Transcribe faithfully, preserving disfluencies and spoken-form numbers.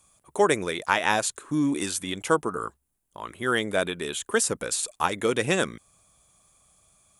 Accordingly, I ask who is the interpreter. On hearing that it is Chrysippus, I go to him.